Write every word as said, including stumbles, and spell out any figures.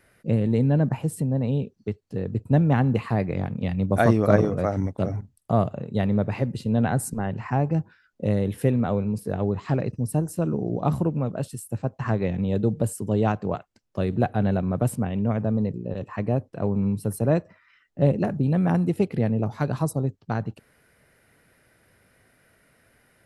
آه، لان انا بحس ان انا ايه بت بتنمي عندي حاجه، يعني يعني ايوه ايوه بفكر. فاهمك طب فاهم. اه يعني ما بحبش ان انا اسمع الحاجه، آه، الفيلم او المس او حلقه مسلسل واخرج ما بقاش استفدت حاجه، يعني يا دوب بس ضيعت وقت. طيب لا، انا لما بسمع النوع ده من ال- الحاجات او المسلسلات، آه، لا بينمي عندي فكر، يعني لو حاجه حصلت بعد